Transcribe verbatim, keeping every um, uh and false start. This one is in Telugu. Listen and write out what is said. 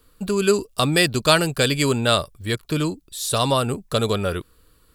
జంతువులు అమ్మే దుకాణం కలిగి ఉన్న వ్యక్తులు, సామాను కనుగొన్నారు.